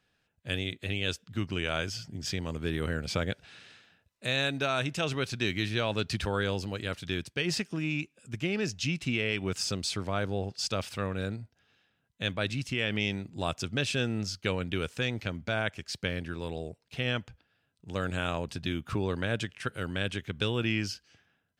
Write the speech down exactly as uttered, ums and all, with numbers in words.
And he and he has googly eyes. You can see him on the video here in a second. And uh, he tells you what to do. Gives you all the tutorials and what you have to do. It's basically, the game is G T A with some survival stuff thrown in. And by G T A, I mean lots of missions, go and do a thing, come back, expand your little camp, learn how to do cooler magic tr- or magic abilities,